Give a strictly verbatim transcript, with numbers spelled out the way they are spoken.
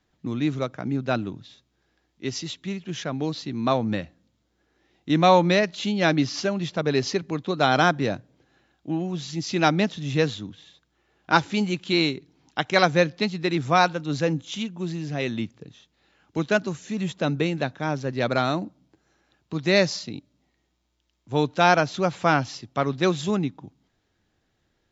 no livro A Caminho da Luz. Esse espírito chamou-se Maomé. E Maomé tinha a missão de estabelecer por toda a Arábia os ensinamentos de Jesus, a fim de que aquela vertente derivada dos antigos israelitas, portanto, filhos também da casa de Abraão, pudessem voltar a sua face para o Deus único,